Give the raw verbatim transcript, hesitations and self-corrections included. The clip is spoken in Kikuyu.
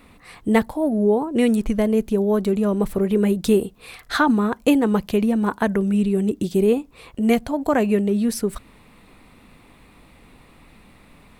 na koguo nĩ ũnyitithanĩtie wonjoria wa mabũrũri maingĩ. Hama ĩna makĩria ma andũ mirioni igĩrĩ na ĩtongoragio nĩ Yusuf